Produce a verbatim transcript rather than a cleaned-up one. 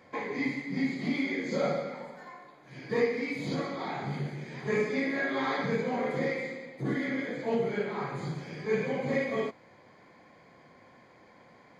These, these kids, uh, they need somebody that's in their life that's going to take three minutes over their lives. That's going to take a